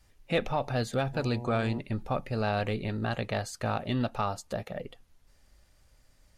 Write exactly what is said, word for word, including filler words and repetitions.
Hip hop has rapidly grown in popularity in Madagascar in the past decade.